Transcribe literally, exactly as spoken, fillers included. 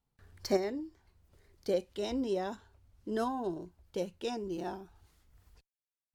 ten. Tekenia, no, tekenia.